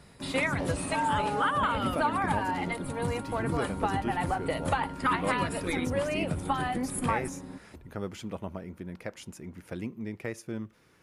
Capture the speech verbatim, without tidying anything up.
Share in the sixties. Wow. Zara, and it's really affordable and fun, and I loved it. But I have some really fun, smart. Den können wir bestimmt auch noch mal irgendwie in den Captions irgendwie verlinken, den Case-Film.